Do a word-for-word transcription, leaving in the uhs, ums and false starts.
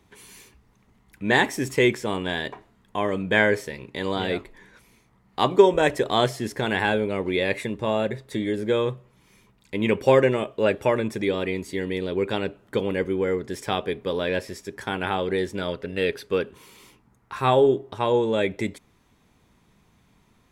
Max's takes on that are embarrassing. And, like, yeah. I'm going back to us just kind of having our reaction pod two years ago. And, you know, pardon, our, like, pardon to the audience, you know what I mean? Like, we're kind of going everywhere with this topic, but, like, that's just kind of how it is now with the Knicks. But how, how like, did